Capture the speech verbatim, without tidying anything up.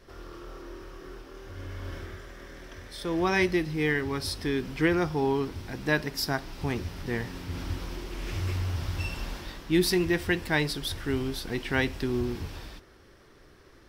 So what I did here was to drill a hole at that exact point there. Using different kinds of screws, I tried to